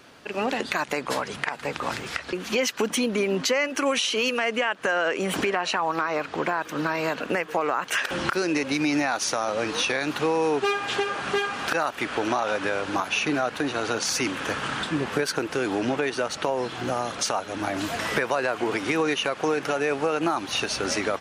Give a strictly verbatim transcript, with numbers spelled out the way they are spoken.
Categoric, categoric. Ești puțin din centru și imediat inspiri așa un aer curat, un aer nepoluat. Când e dimineața în centru, traficul mare de mașini, atunci se simte. Lucrez în Târgu Mureș, dar stau la țară mai mult. Pe Valea Gurghiului și acolo, într-adevăr, n-am ce să zic.